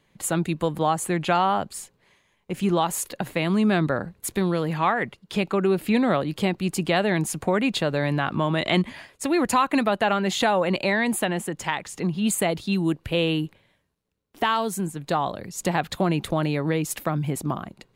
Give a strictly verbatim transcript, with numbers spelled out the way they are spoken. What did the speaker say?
Some people have lost their jobs. If you lost a family member, it's been really hard. You can't go to a funeral. You can't be together and support each other in that moment. And so we were talking about that on the show, and Aaron sent us a text, and he said he would pay thousands of dollars to have twenty twenty erased from his mind.